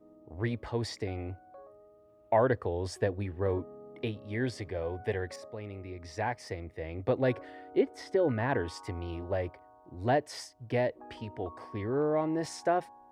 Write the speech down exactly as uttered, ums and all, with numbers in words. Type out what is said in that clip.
reposting articles that we wrote eight years ago that are explaining the exact same thing. But like, it still matters to me. Like, let's get people clearer on this stuff.